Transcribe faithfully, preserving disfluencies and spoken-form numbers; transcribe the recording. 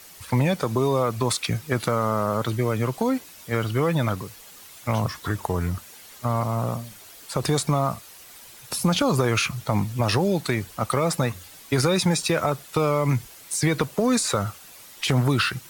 У меня это было доски. Это разбивание рукой и разбивание ногой. Вот. Прикольно. Соответственно, сначала сдаешь там на желтый, на красный. И в зависимости от цвета пояса, чем выше,